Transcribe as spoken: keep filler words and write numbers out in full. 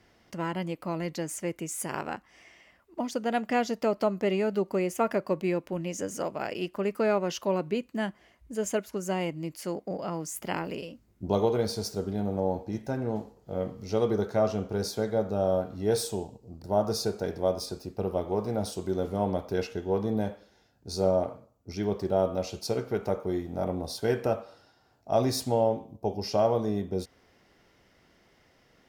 otvaranje koledža Sveti Sava. Možda da nam kažete o tom periodu koji je svakako bio pun izazova i koliko je ova škola bitna za srpsku zajednicu u Australiji. Благодарим сестра Biljana na ovom pitanju. Želeo bih da kažem pre svega da jesu dvadeseta i dvadeset prva godina su bile veoma teške godine za život i rad naše crkve, tako i naravno sveta, ali smo pokušavali bez